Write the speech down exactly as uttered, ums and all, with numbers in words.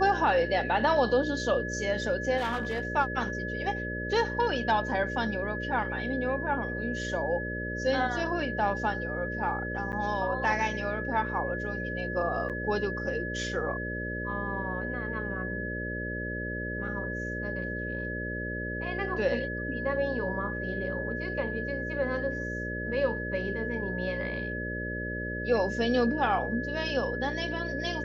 会好一点吧，但我都是手切手切，然后直接放进去，因为最后一道才是放牛肉片嘛，因为牛肉片很容易熟，所以你最后一道放牛肉片，嗯、然后大概牛肉片好了之后，你那个锅就可以吃了。哦，那那蛮蛮好吃的感觉。哎，那个肥牛你那边有吗？肥牛，我就感觉就是基本上都是没有肥的在里面哎。有肥牛片，我们这边有，但那边那个